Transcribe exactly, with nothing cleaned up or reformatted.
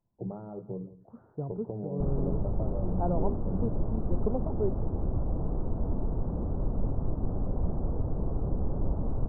Trop mal pour nous. C'est un peu sur... Euh... Alors, un petit peu plus... Comment ça peut être...